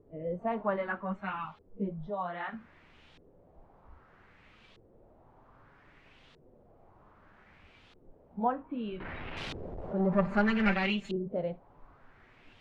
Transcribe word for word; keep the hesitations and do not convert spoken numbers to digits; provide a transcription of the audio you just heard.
Eh, sai qual è la cosa peggiore? Molti, quelle persone che magari si interessano